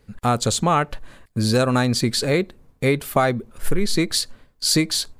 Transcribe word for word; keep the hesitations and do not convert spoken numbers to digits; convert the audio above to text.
At sa Smart, zero nine six eight, eight five three six, six